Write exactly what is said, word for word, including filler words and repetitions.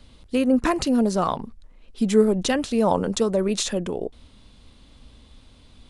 Leaning panting on his arm, he drew her gently on until they reached her door.